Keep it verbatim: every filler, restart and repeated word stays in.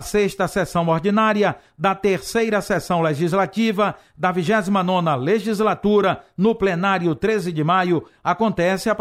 Sexta sessão ordinária da terceira sessão legislativa da vigésima nona legislatura, no plenário treze de maio, acontece a